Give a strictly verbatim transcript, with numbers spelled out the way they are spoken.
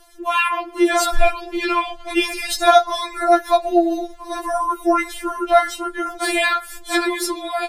Wow, yes, that'll, you know, when you get that on there, a couple of our recordings for dice we're doing, they have enemies alive.